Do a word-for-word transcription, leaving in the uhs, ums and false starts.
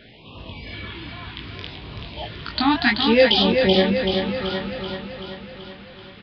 Кто такие джокеры?